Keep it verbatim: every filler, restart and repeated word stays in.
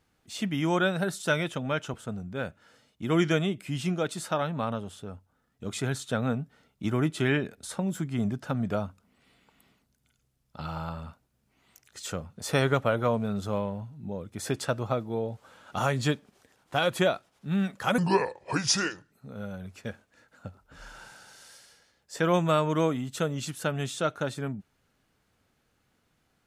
십이월엔 헬스장에 정말 없었는데 일월이 되니 귀신같이 사람이 많아졌어요. 역시 헬스장은 일월이 제일 성수기인 듯합니다. 아, 그쵸. 새해가 밝아오면서 뭐 이렇게 세차도 하고 아 이제 다이어트야. 음 가는 거야. 화이팅. 네, 이렇게 새로운 마음으로 이천이십삼 년 시작하시는